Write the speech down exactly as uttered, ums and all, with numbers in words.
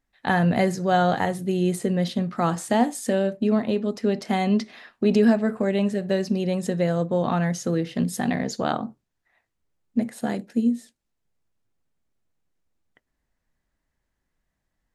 um, as well as the submission process. So if you weren't able to attend, we do have recordings of those meetings available on our Solutions Center as well. Next slide, please.